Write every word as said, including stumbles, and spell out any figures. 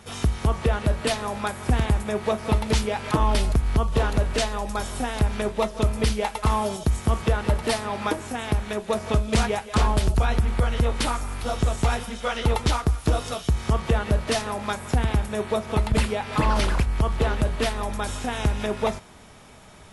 I'm down to down my time and what's on me I own. I'm down to down my time and what's on me I own. I'm down to down my time and what's on me I own. Why you running your cock sucker? Why you running your cock sucker? I'm down to down my time and what's on me I own. I'm down to down my time and what's